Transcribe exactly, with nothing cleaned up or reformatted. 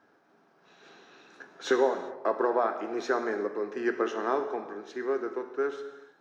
Segon, aprovar inicialment la plantilla personal comprensiva de totes